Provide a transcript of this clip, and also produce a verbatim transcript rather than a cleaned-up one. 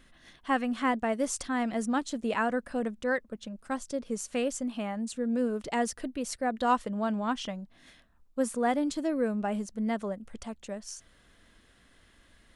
having had by this time as much of the outer coat of dirt which encrusted his face and hands removed as could be scrubbed off in one washing, was led into the room by his benevolent protectress.